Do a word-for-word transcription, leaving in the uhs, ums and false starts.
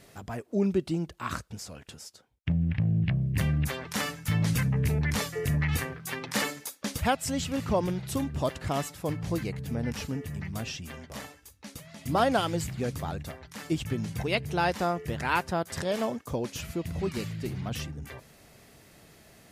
dabei unbedingt achten solltest. Herzlich willkommen zum Podcast von Projektmanagement im Maschinenbau. Mein Name ist Jörg Walter. Ich bin Projektleiter, Berater, Trainer und Coach für Projekte im Maschinenbau.